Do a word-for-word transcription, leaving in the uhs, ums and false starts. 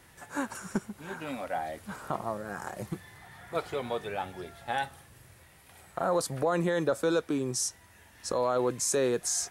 You're doing alright. Alright. What's your mother language, huh? I was born here in the Philippines, so I would say it's